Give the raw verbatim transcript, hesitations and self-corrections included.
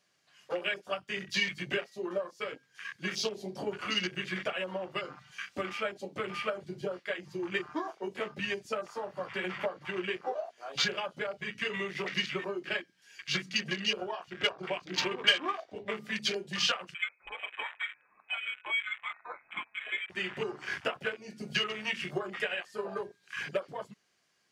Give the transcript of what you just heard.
On restera têtu du berceau au linceul. Les gens sont trop crus, les végétariens m'en veulent. Punchline sur punchline devient un cas isolé. Aucun billet de cinq cents par territoire violé. J'ai rappé avec eux mais aujourd'hui je le regrette. J'esquive les miroirs, j'ai peur de voir ce que je reflète. Pour me futur du charme. T'es beau, t'as pianiste ou violoniste, je vois une carrière solo. La poisse